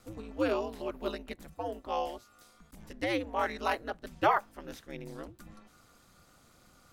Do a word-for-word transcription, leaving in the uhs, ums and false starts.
we will, Lord willing, get to phone calls. Today, Marty lighting up the dark from the screening room.